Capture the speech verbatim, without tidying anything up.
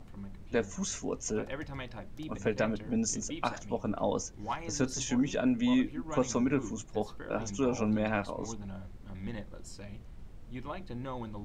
der Fußwurzel und fällt damit mindestens acht Wochen aus. Das hört sich für mich an wie kurz vor Mittelfußbruch. Da hast du ja schon mehr heraus.